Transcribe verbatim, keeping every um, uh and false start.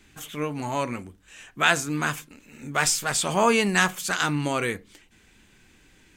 رو مهار نمود و از مف... وسوسه های نفس اماره